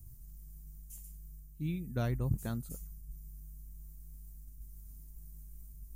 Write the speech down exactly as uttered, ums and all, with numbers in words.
He died of cancer.